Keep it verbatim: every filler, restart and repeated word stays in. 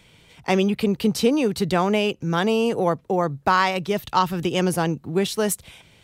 I mean, you can continue to donate money or or buy a gift off of the Amazon wish list.